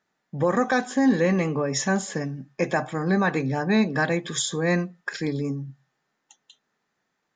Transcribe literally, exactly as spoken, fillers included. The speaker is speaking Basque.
Borrokatzen lehenengoa izan zen, eta problemarik gabe garaitu zuen Krillin.